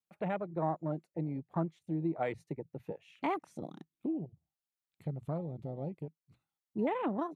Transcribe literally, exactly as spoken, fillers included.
to have a gauntlet, and you punch through the ice to get the fish. Excellent. Ooh, kind of violent. I like it. Yeah, well,